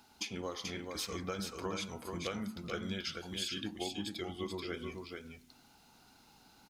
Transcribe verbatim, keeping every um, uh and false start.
Очень важно для создания прочного фундамента дальнейших усилий в области разоружения.